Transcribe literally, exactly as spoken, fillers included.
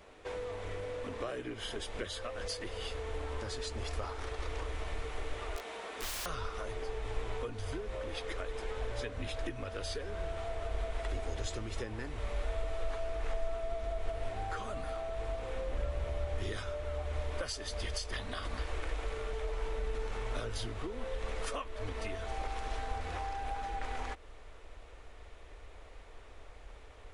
Und beides ist besser als ich. Das ist nicht wahr. Wahrheit und Wirklichkeit sind nicht immer dasselbe. Wie würdest du mich denn nennen? Connor. Ja, das ist jetzt der Name. Also gut, fort mit dir.